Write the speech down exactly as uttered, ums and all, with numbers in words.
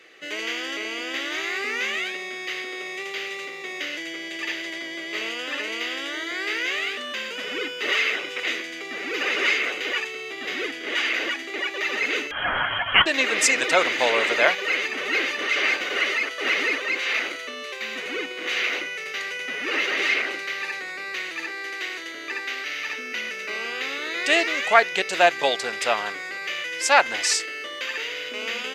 Didn't even see the totem pole over there. Didn't quite get to that bolt in time. Sadness.